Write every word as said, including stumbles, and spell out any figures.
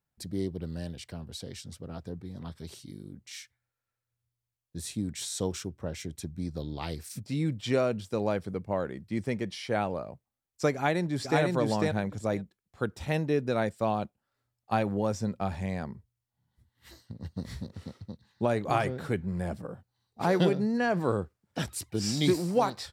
to be able to manage conversations without there being like a huge, this huge social pressure to be the life. Do you judge the life of the party? Do you think it's shallow? It's like, I didn't do stand-up for a long time because I pretended that I thought I wasn't a ham. Like, I could never. I would never. That's beneath. What?